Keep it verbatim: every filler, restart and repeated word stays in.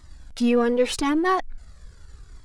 Do you understand that?